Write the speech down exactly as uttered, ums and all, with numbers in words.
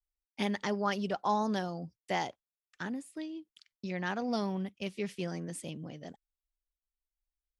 And I want you to all know that, honestly, you're not alone if you're feeling the same way that